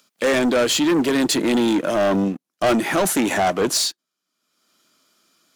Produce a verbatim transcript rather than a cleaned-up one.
and uh, she didn't get into any um, unhealthy habits.